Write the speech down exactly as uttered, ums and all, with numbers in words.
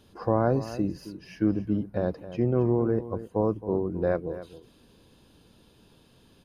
Prices should be at generally affordable levels.